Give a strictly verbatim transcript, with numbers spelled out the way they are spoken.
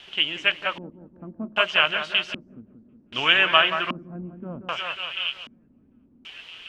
이렇게 인색하고 강팍하지 않을 수 있어. 노예 마인드로 사니까